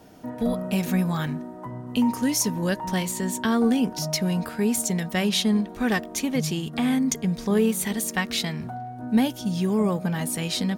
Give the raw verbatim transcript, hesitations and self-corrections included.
for everyone. Inclusive workplaces are linked to increased innovation, productivity and employee satisfaction. Make your organisation a